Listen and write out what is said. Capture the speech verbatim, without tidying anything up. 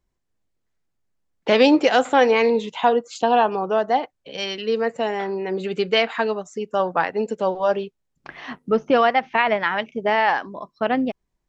طب انتي اصلا يعني مش بتحاولي تشتغلي على الموضوع ده إيه، ليه مثلا مش بتبدأي بحاجة بسيطة وبعدين تطوري؟ بصي، هو انا فعلا عملت ده مؤخرا.